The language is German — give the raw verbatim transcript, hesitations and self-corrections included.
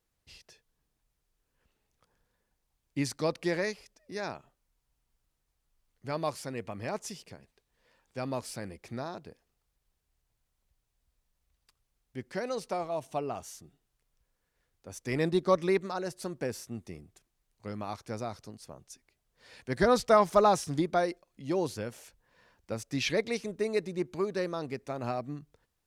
nicht. Ist Gott gerecht? Ja. Wir haben auch seine Barmherzigkeit. Wir haben auch seine Gnade. Wir können uns darauf verlassen, dass denen, die Gott lieben, alles zum Besten dient. Römer acht, Vers achtundzwanzig. Wir können uns darauf verlassen, wie bei Josef, dass die schrecklichen Dinge, die die Brüder ihm angetan haben,